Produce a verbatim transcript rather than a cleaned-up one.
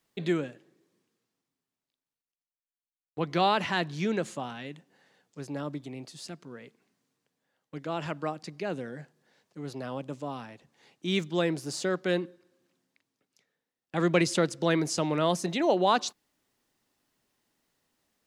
do it. What God had unified was now beginning to separate. What God had brought together, there was now a divide. Eve blames the serpent. Everybody starts blaming someone else. And do you know what? Watch.